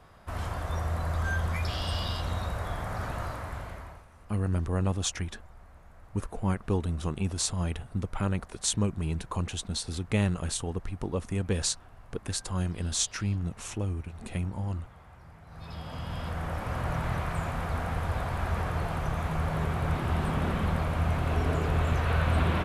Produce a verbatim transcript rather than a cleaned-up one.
I remember another street, with quiet buildings on either side, and the panic that smote me into consciousness as again I saw the people of the abyss, but this time in a stream that flowed and came on.